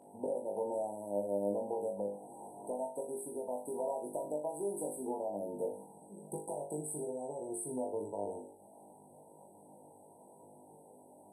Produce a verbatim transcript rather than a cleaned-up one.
Bene, come non potrebbe. Caratteristiche particolari, tanta pazienza sicuramente. Che caratteristiche deve avere il sindaco di Paolo?